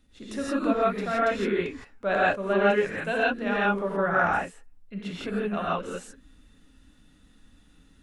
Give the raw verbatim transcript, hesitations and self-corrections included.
She took a book and tried to read, but the letters stuck down before her eyes, and she couldn't help but listen.